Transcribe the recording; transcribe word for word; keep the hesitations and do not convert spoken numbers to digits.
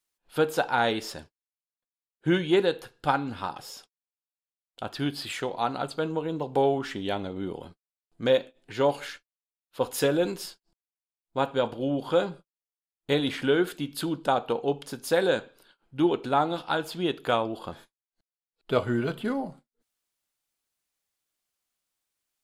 für zu eisen. Hü jedet Panhas. Das hört sich schon an, als wenn wir in der Bausch gegangen würden. Me, George, erzählen's, was wir brauchen. Elli schläft die Zutaten abzuzählen, dauert länger als wir es gauchen. Der hört ja.